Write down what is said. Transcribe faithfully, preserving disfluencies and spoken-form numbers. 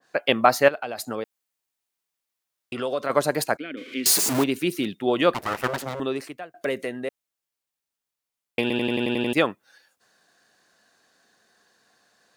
en base a las novedades. Y luego otra cosa que está claro, es muy difícil, tú o yo, que conocemos el mundo digital, pretender en la